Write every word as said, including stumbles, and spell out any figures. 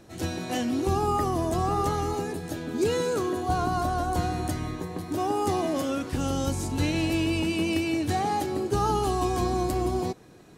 And Lord, you are more costly than gold.